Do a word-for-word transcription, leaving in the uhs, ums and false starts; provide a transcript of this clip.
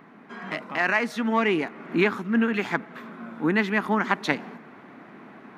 رئيس جمهورية ياخذ منه اللي يحب وينجم يخونه حتى شيء.